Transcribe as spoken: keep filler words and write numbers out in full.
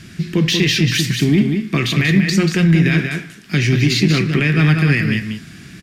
pot ser substituït pels mèrits del candidat a judici del ple de l'Acadèmia.